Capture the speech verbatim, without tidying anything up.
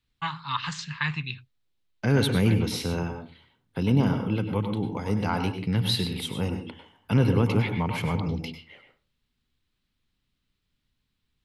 احسن حياتي بيها. ايوه يا اسماعيل، بس آه، خليني اقول لك برضو واعد عليك نفس السؤال. انا دلوقتي واحد ما اعرفش ميعاد موتي.